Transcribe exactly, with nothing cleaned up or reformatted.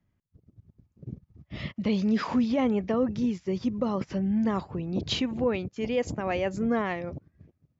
Да и нихуя не долги, заебался нахуй, ничего интересного я знаю.